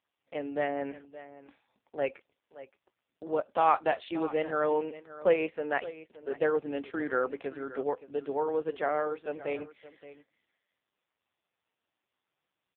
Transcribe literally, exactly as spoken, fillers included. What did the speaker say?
and then, and then like, like, what thought that she was in her own place and that, that there was an intruder because her door, the door was ajar or something.